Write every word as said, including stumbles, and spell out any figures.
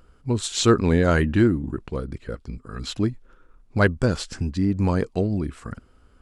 "Most certainly I do," replied the captain earnestly. "My best, indeed my only friend."